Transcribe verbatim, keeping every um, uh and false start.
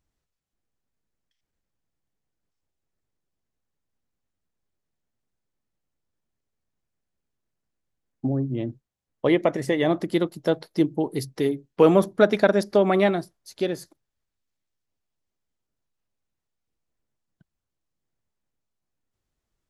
Muy bien. Oye, Patricia, ya no te quiero quitar tu tiempo. Este, podemos platicar de esto mañana, si quieres.